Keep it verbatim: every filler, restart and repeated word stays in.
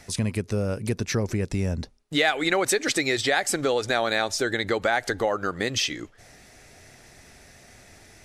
is going to get the get the trophy at the end. Yeah, well, you know what's interesting is Jacksonville has now announced they're going to go back to Gardner Minshew.